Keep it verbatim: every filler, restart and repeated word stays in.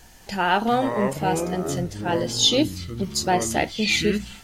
Tarraun umfasst ein zentrales Schiff und zwei Seitenschiffe